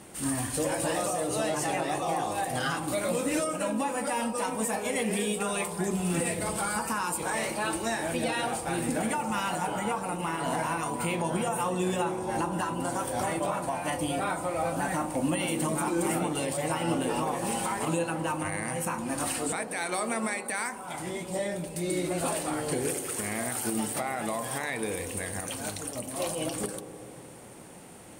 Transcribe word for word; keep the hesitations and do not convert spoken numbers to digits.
ขนมไหว้พระจันทร์จากบริษัท เอส เอ็น พี โดยคุณพัฒนาสิครับพี่ยาวพี่ยอดมาเหรอครับพี่ยอดกำลังมาเหรออ่าโอเคบอกพี่ยอดเอาเรือลำดำนะครับใครฝากบอกแต่ทีนะครับผมไม่ได้โทรศัพท์ใช้หมดเลยใช้ไลน์หมดเลยก็เอาเรือลำดำมาให้สั่งนะครับป้าจ๋าร้องทำไมจ๊ะมีเค็มมีถือนะคุณป้าร้องไห้เลยนะครับ